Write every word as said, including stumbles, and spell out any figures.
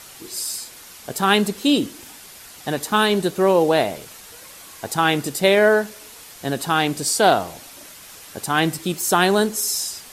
a time to keep and a time to throw away, a time to tear and a time to sow, a time to keep silence